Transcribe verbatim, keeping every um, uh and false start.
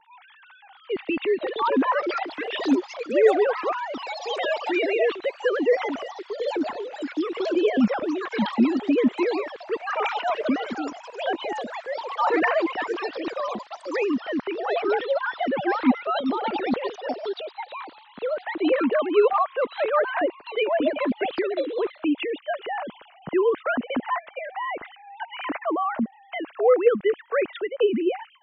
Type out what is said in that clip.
It features an automatic transmission, rear wheel drive, three liter six cylinder engine, using B M W H U C interior with powerful amenities such as automatic temperature control, rain sensing wipers, and a blind spot monitoring system. B M W also prioritized safety and security with features such as dual front impact airbags, advanced alarm, and four-wheel disc brakes with A B S.